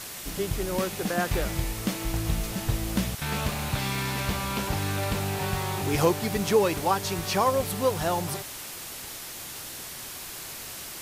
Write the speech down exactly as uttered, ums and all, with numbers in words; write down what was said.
Teaching the horse to back up. We hope you've enjoyed watching Charles Wilhelm's